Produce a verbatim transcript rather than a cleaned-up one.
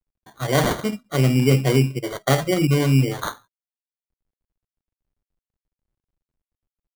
All'Arctic, alla miglior estadística de la patria y no unidad.